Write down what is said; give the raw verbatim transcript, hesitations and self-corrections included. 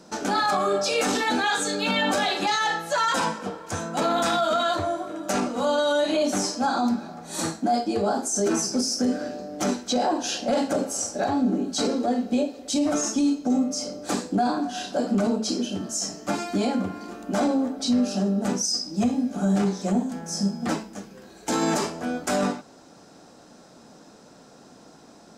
Научи же нас не бояться, о, ведь нам напиваться из пустых чаш. Этот странный человеческий путь наш. Так научи же нас небо, научи же нас не бояться.